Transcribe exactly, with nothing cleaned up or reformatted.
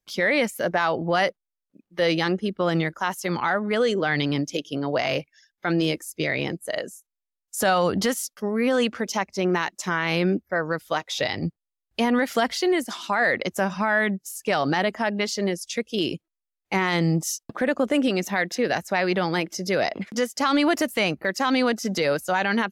curious about what the young people in your classroom are really learning and taking away from the experiences. So just really protecting that time for reflection. And reflection is hard. It's a hard skill. Metacognition is tricky. And critical thinking is hard too. That's why we don't like to do it. Just tell me what to think or tell me what to do so I don't have